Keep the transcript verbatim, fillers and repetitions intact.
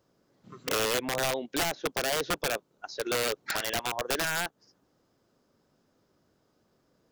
Uh-huh. Eh, hemos dado un plazo para eso, para hacerlo de manera más ordenada.